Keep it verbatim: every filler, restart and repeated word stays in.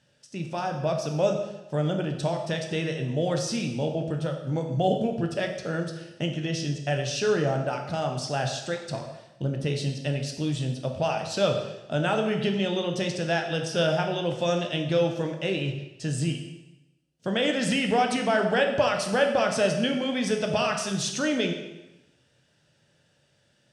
sixty-five bucks a month for unlimited talk, text, data, and more. See Mobile Protect, Mobile Protect terms and conditions at Asurion.com slash straight talk. Limitations and exclusions apply. So uh, now that we've given you a little taste of that, let's uh, have a little fun and go from A to Z. From A to Z, brought to you by Redbox. Redbox has new movies at the box and streaming